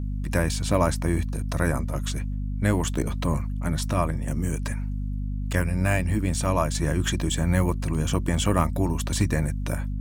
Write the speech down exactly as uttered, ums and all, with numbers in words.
pitäessä salaista yhteyttä rajan taakse neuvostojohtoon aina Stalinia myöten. Käyden näin hyvin salaisia yksityisiä neuvotteluja sopien sodan kulusta siten, että